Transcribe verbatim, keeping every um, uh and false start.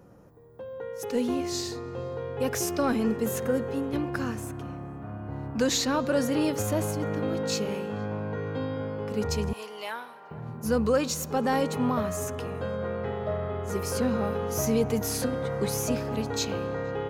Стоїш, як стогін під склепінням казки, душа прозріє всесвітом очей, кричить гілля, з облич спадають маски, зі всього світить суть усіх речей.